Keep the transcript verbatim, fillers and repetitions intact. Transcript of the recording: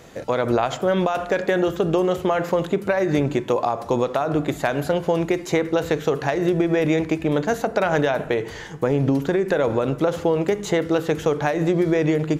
और अब लास्ट में हम बात करते हैं दोस्तों दोनों स्मार्टफोन्स की प्राइसिंग की। तो आपको बता दूं कि सैमसंग फोन के छह प्लस एक सौ अट्ठाईस जीबी वेरियंट की कीमत है सत्रह हजार पे, वहीं दूसरी तरफ वन प्लस फोन के छह प्लस एक सौ अट्ठाईस जीबी वेरियंट की